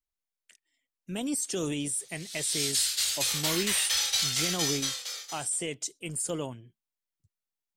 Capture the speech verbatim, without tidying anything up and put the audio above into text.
Many stories and essays of Maurice Genevoix are set in Solon.